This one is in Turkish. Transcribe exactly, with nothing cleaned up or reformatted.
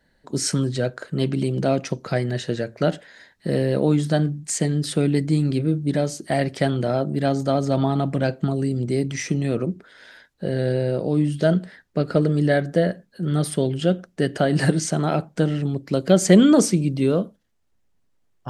ısınacak, ne bileyim daha çok kaynaşacaklar. Ee, o yüzden senin söylediğin gibi biraz erken daha, biraz daha zamana bırakmalıyım diye düşünüyorum. Ee, o yüzden bakalım ileride nasıl olacak, detayları sana aktarırım mutlaka. Senin nasıl gidiyor?